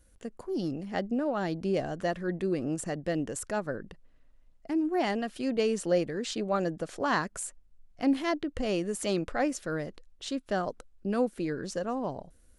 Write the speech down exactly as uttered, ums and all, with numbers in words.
The queen had no idea that her doings had been discovered, and when a few days later she wanted the flax and had to pay the same price for it, she felt no fears at all.